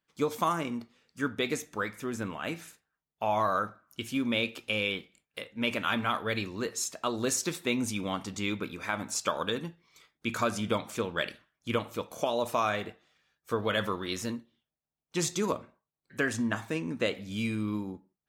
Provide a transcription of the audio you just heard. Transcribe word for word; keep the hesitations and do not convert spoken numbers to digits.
You'll find your biggest breakthroughs in life are if you make a make an I'm not ready list, a list of things you want to do, but you haven't started because you don't feel ready. You don't feel qualified for whatever reason. Just do them. There's nothing that you